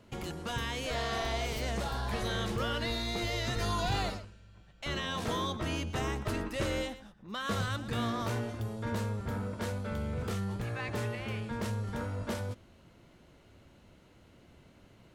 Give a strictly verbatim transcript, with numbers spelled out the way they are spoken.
Goodbye, yeah, cause I'm running away, and I won't be back today. Mom, I'm gone.